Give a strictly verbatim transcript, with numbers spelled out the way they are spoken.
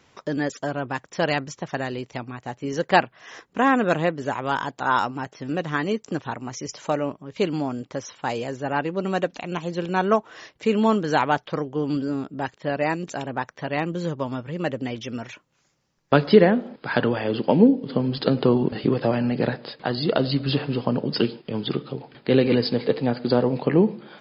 نصر بكتيريا بستفعلي تيماتات يذكر برهان برهب زعبا أطعامات مدهانيت نفارماسيست فلو فيلمون تصفايا زراريبون مدبت عنا حيزلنا له فيلمون بزعبا ترجم بكتيريان نصر بكتيريان بزهبو مبرهي مدبنا يجمر بكتيريا بحد واحد يزقمو ثم مستأنتو هيوثاو عن نجارات عزي عزي بزح بزخانة قطري يوم زركوا قال جلس نفتتنيات كزارون كله